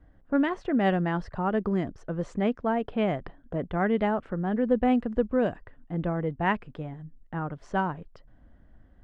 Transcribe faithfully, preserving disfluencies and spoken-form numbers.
For Master Meadow Mouse caught a glimpse of a snake-like head that darted out from under the bank of the brook and darted back again, out of sight.